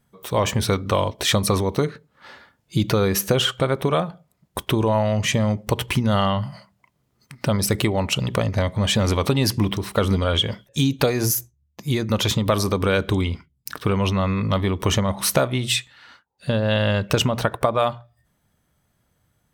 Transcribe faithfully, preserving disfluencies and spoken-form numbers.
od osiemset do tysiąc złotych i to jest też klawiatura, którą się podpina. Tam jest takie łącze, nie pamiętam jak ono się nazywa. To nie jest Bluetooth w każdym razie. I to jest jednocześnie bardzo dobre etui, które można na wielu poziomach ustawić. Też ma trackpada.